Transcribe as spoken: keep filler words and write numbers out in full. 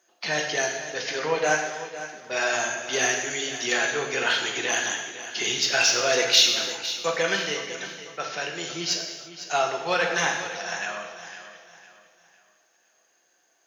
کاتیان بە فیڕۆدا بە بیانووی دیالۆگی ڕەخنەگرانە کە هیچ ئاسەوارێکیشی نەبوو وەکە من دەیبینم بە فەرمی هیچ ئاڵوگۆڕێک نهاتوە